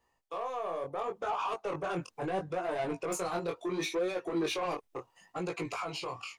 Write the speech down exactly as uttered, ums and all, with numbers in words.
اه بقعد بقى احضر بقى امتحانات بقى، يعني انت مثلا عندك كل شويه كل شهر عندك امتحان شهر،